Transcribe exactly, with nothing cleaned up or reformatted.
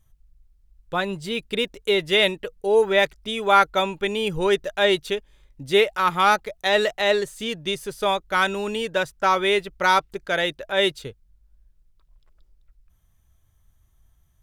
पञ्जीकृत एजेण्ट ओ व्यक्ति वा कम्पनी होइत अछि जे अहाँक एल.एल.सी. दिससँ कानूनी दस्तावेज प्राप्त करैत अछि।